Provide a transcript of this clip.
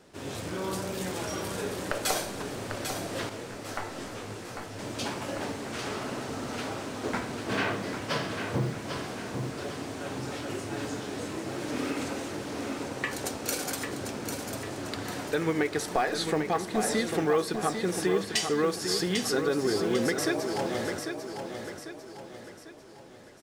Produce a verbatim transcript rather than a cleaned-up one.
Then we make a spice from pumpkin seed, from roasted pumpkin seed. We roast the seeds and then we, we mix it.